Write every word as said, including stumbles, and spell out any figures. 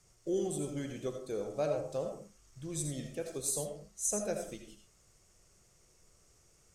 onze rue du Docteur Valentin, douze mille quatre cents Saint-Affrique